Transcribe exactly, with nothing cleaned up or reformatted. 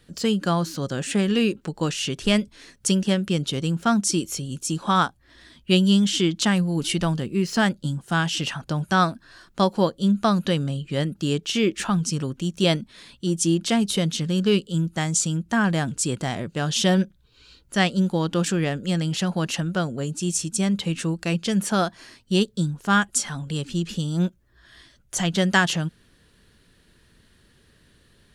最高所得税率不过十天，今天便决定放弃此一计划。原因是债务驱动的预算引发市场动荡，包括英镑对美元跌至创纪录低点，以及债券殖利率因担心大量借贷而飙升。在英国多数人面临生活成本危机期间推出该政策，也引发强烈批评。财政大臣